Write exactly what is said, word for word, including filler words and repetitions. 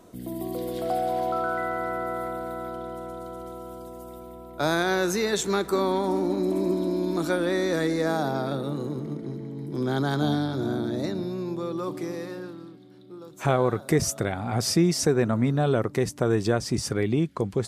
אז יש מקום אחרי היער, נה נה נה נה, אין בו לא כאב. Haorquestra, así se denomina la orquesta de jazz israelí compuesta